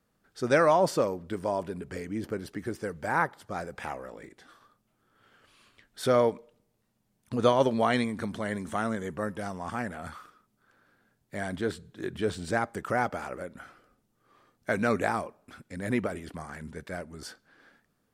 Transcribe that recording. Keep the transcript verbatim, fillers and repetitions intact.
So they're also devolved into babies, but it's because they're backed by the power elite. So with all the whining and complaining, finally they burnt down Lahaina and just just zapped the crap out of it. And no doubt in anybody's mind that that was